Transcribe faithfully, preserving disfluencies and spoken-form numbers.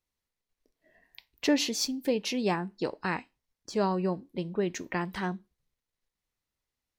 这是心肺之阳有碍，就要用苓桂煮肝汤。